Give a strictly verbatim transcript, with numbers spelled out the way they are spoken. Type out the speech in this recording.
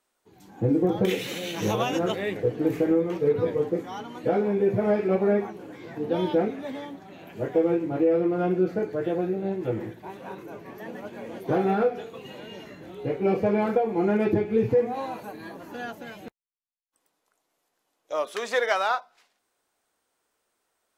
ఎందుకు వస్తారు లోపల బట్టబాజీ మర్యాద ఉన్నదాన్ని చూస్తారు బట్టబాజీ ఉంటాను చెక్లు వస్తానే అంటాం మొన్ననే చెక్లు ఇస్తే చూసారు కదా